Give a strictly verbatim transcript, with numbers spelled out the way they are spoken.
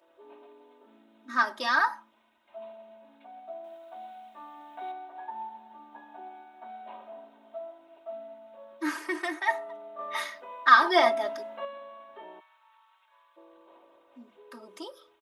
हाँ क्या? आ गया था तू। तूती?